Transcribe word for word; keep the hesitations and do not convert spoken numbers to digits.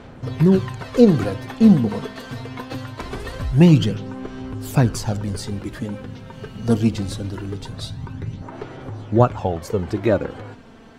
But no inbred, inborn major fights have been seen between the regions and the religions. What holds them together?